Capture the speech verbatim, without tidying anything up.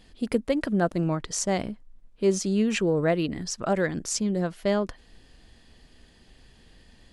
He could think of nothing more to say. His usual readiness of utterance seemed to have failed him.